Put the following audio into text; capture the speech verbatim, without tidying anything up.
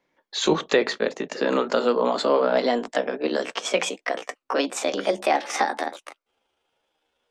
Suhteekspertide sõnul tasub oma soove väljendada ka küllaltki seksikalt, kuid selgelt ja arusaadavalt.